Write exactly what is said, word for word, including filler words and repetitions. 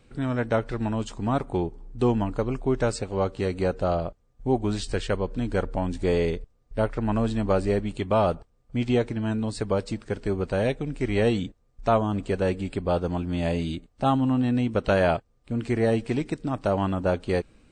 रखने वाले डॉक्टर मनोज कुमार को दो माह कबल कोयटा से अगवा किया गया था। वो गुज़िश्ता शब अपने घर पहुंच गए। डॉक्टर मनोज ने बाजियाबी के बाद मीडिया के नुमाइंदों से बातचीत करते हुए बताया कि उनकी रिहाई तावान की अदायगी के बाद अमल में आई। ताहम उन्होंने नहीं बताया कि उनकी रिहाई के लिए कितना तावान अदा किया।